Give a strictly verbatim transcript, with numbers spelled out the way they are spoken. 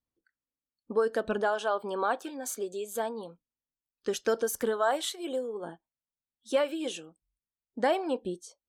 Бойко продолжал внимательно следить за ним. «Ты что-то скрываешь, Велиула? Я вижу. Дай мне пить».